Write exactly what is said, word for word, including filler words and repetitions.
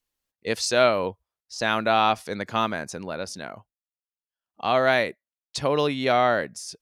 If so, sound off in the comments and let us know. All right, total yards.